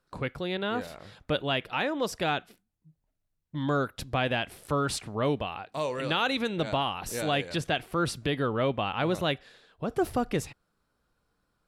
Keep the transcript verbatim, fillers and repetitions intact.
quickly enough. Yeah. But like, I almost got murked by that first robot. Oh, really? Not even the yeah. boss. Yeah, like yeah. just that first bigger robot. I was uh-huh. like, what the fuck is